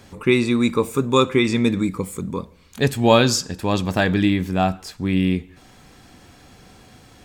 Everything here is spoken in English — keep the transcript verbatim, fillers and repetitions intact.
Crazy week of football, crazy midweek of football. It was, it was, but I believe that we